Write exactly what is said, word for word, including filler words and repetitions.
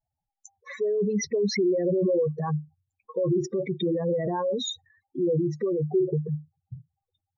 Fue obispo auxiliar de Bogotá, obispo titular de Arauz y obispo de Cúcuta.